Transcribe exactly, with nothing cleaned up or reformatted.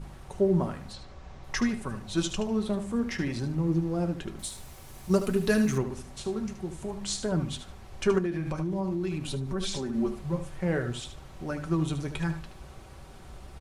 Coal mines. Tree ferns as tall as our fir trees in northern latitudes. Lepidodendra with cylindrical forked stems, terminated by long leaves and bristling with rough hairs like those of the cactus.